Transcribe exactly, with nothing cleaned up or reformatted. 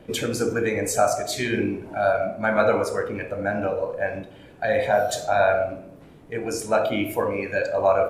In terms of living in Saskatoon, um, my mother was working at the Mendel, and I had, um, it was lucky for me that a lot of